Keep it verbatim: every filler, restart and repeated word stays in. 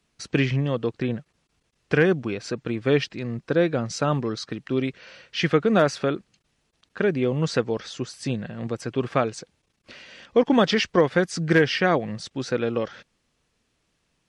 sprijini o doctrină. Trebuie să privești întreg ansamblul Scripturii și, făcând astfel, cred eu, nu se vor susține învățături false. Oricum, acești profeți greșeau în spusele lor.